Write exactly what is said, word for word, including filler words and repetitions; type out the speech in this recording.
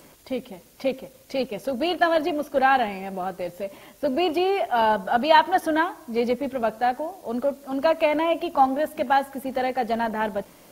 ठीक है, ठीक है, ठीक है। सुखबीर तंवर जी मुस्कुरा रहे हैं बहुत देर से। सुखबीर जी, अभी आपने सुना जेजेपी प्रवक्ता को, उनको उनका कहना है कि कांग्रेस के पास किसी तरह का जनाधार बच